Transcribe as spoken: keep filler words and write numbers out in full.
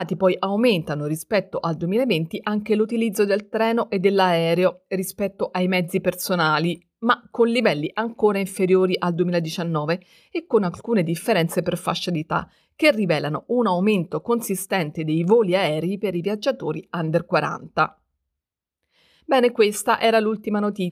Poi aumentano rispetto al duemilaventi anche l'utilizzo del treno e dell'aereo rispetto ai mezzi personali, ma con livelli ancora inferiori al duemiladiciannove e con alcune differenze per fascia d'età che rivelano un aumento consistente dei voli aerei per i viaggiatori under quaranta. Bene, questa era l'ultima notizia.